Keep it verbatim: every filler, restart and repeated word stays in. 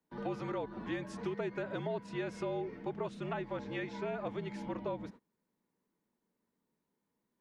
po zmroku, więc tutaj te emocje są po prostu najważniejsze, a wynik sportowy